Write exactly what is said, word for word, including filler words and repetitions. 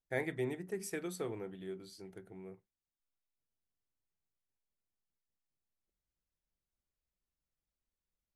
Kanka beni bir tek Sedo savunabiliyordu sizin takımda.